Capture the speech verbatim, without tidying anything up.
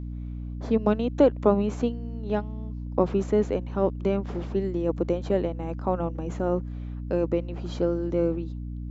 he monitored promising young officers and helped them fulfil their potential and I count on myself a beneficiary